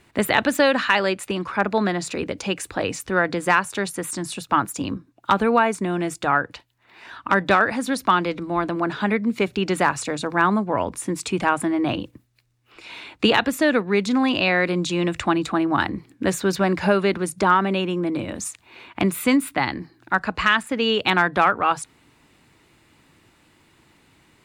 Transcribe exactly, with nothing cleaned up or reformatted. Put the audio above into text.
This episode highlights the incredible ministry that takes place through our Disaster Assistance Response Team, otherwise known as DART. Our DART has responded to more than one hundred fifty disasters around the world since two thousand eight. The episode originally aired in June of twenty twenty-one. This was when COVID was dominating the news. And since then, our capacity and our DART roster